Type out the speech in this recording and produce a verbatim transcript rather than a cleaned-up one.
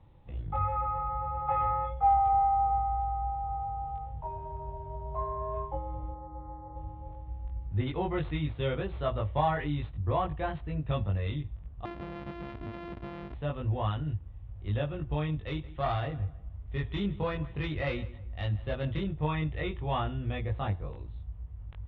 The overseas service of the Far East Broadcasting Company, seven one, eleven point eight five, fifteen point three eight, and seventeen point eight one megacycles.